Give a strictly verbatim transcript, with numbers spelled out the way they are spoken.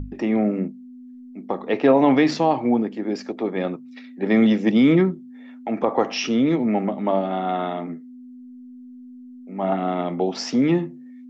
tem um, um pacote. É que ela não vem só a runa, que é esse que eu tô vendo. Ele vem um livrinho, um pacotinho, uma, uma, uma bolsinha